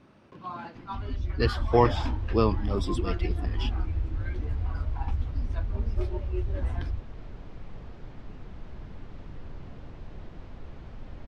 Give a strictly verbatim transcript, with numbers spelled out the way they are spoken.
This horse will nose his way to the finish.